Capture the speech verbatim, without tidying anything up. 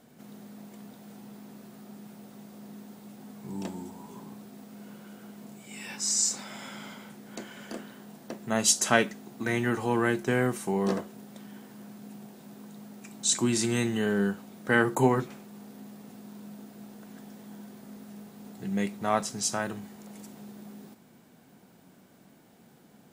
Ooh. Yes. Nice tight lanyard hole right there for squeezing in your paracord and make knots inside them.